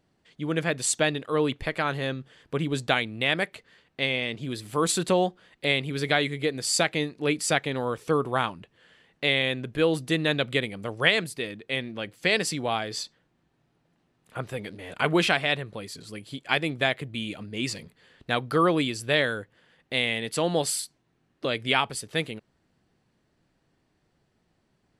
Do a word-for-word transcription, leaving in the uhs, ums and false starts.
You wouldn't have had to spend an early pick on him, but he was dynamic and he was versatile and he was a guy you could get in the second, late second or third round. And the Bills didn't end up getting him. The Rams did. And like fantasy wise, I'm thinking, man, I wish I had him places. Like he, I think that could be amazing. Now Gurley is there and it's almost like the opposite thinking.